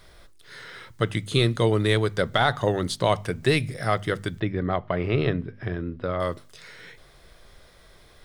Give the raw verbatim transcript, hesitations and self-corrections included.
But you can't go in there with the backhoe and start to dig out. You have to dig them out by hand. And uh,